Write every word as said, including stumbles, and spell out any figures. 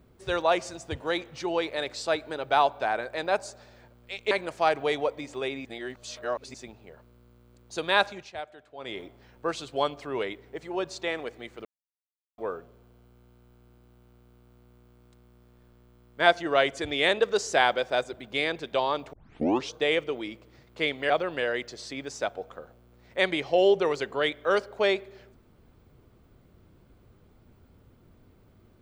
their license, the great joy and excitement about that. And that's in a magnified way what these ladies are seeing here. So Matthew chapter twenty-eight, verses one through eight. If you would stand with me for the word. Matthew writes, "In the end of the Sabbath, as it began to dawn toward the first day of the week, came Mother Mary to see the sepulchre. And behold, there was a great earthquake.